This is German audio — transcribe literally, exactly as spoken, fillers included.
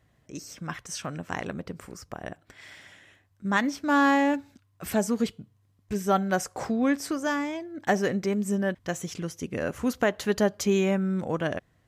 ich mache das schon eine Weile mit dem Fußball. Manchmal versuche ich besonders cool zu sein, also in dem Sinne, dass ich lustige Fußball-Twitter-Themen oder